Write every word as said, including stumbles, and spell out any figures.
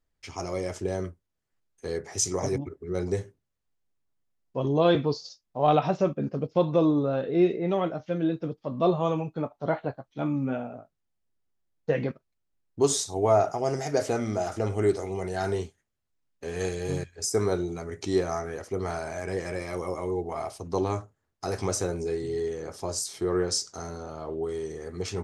ترشح على اي افلام، آه، بحيث الواحد والله يخرج من المال ده. والله بص، هو على حسب انت بتفضل ايه ايه نوع الافلام اللي انت بتفضلها، وانا ممكن اقترح لك افلام تعجبك. بص، هو هو انا بحب افلام افلام هوليوود عموما يعني. آه، مم. السينما الامريكيه يعني افلامها رايقه رايقه قوي قوي قوي، وبفضلها. عندك مثلا زي فاست فيوريوس وميشن